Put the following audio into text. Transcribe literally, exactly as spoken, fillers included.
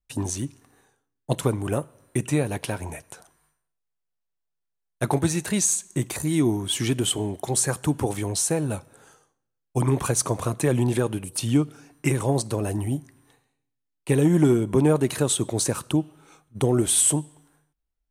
Finzi, Antoine Moulin était à la clarinette. La compositrice écrit au sujet de son concerto pour violoncelle, au nom presque emprunté à l'univers de Dutilleux, Errance dans la nuit, qu'elle a eu le bonheur d'écrire ce concerto dont le son